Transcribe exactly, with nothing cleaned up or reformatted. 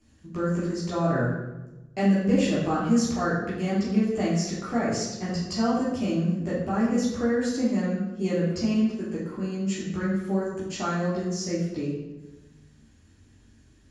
the birth of his daughter. And the bishop on his part began to give thanks to Christ, and to tell the king that by his prayers to him he had obtained that the queen should bring forth the child in safety.